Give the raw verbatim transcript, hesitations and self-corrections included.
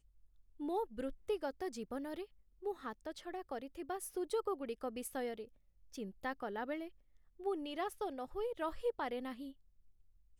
ମୋ ବୃତ୍ତିଗତ ଜୀବନରେ ମୁଁ ହାତଛଡ଼ା କରିଥିବା ସୁଯୋଗଗୁଡ଼ିକ ବିଷୟରେ ଚିନ୍ତା କଲାବେଳେ ମୁଁ ନିରାଶ ନହୋଇ ରହିପାରେ ନାହିଁ।